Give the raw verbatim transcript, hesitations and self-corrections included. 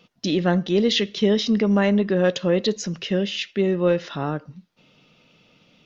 Die evangelische Kirchengemeinde gehört heute zum Kirchspiel Wolfhagen.